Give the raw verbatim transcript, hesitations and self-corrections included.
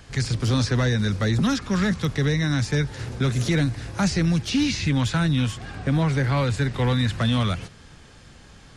Que estas personas se vayan del país. No es correcto que vengan a hacer lo que quieran. Hace muchísimos años hemos dejado de ser colonia española.